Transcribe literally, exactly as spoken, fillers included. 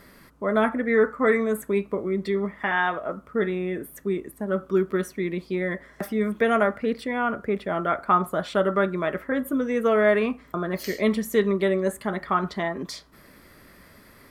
We're not going to be recording this week, but we do have a pretty sweet set of bloopers for you to hear. If you've been on our Patreon at patreon.com slash shutterbug, you might have heard some of these already. Um, and if you're interested in getting this kind of content,